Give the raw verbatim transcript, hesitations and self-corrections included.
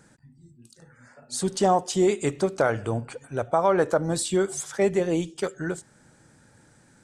Soutien entier et total donc ! La parole est à Monsieur Frédéric Lefebvre.